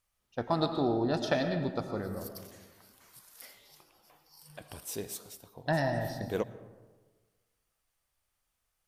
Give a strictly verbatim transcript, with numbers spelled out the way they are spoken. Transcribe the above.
Cioè quando tu li accendi butta fuori odore. È pazzesca sta cosa. Eh sì. Però